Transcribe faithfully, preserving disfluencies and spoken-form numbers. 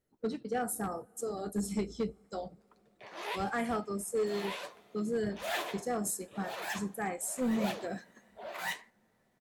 我就比较少做这些运动，我的爱好都是都是比较喜欢就是在室内的。